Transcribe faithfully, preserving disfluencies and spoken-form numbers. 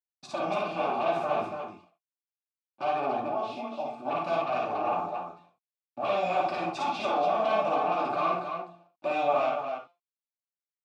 When you can teach your children the word of God, they will